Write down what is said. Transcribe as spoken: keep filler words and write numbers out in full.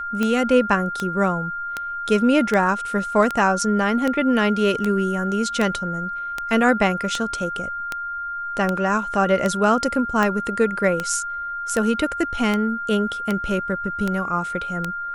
Via dei Banchi, Rome. Give me a draft for four thousand nine hundred ninety-eight louis on these gentlemen, and our banker shall take it. Danglars thought it as well to comply with the good grace, so he took the pen, ink, and paper Peppino offered him,